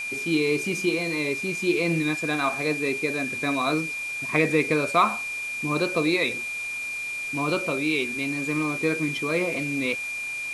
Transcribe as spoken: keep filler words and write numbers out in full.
سي سي سي ان سي سي ان مثلا، او حاجات زي كده، انت فاهم قصدي؟ حاجات زي كده صح؟ ما هو ده الطبيعي، ما هو ده الطبيعي، لان زي ما أنا قلت لك من شويه ان